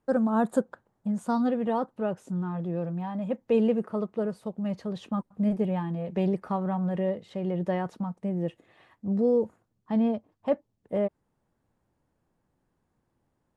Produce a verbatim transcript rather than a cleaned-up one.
Diyorum artık insanları bir rahat bıraksınlar diyorum. Yani hep belli bir kalıplara sokmaya çalışmak nedir yani? Belli kavramları, şeyleri dayatmak nedir? Bu hani hep